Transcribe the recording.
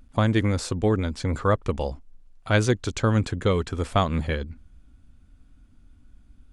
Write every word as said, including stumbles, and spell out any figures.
Finding the subordinates incorruptible, Isaac determined to go to the fountainhead.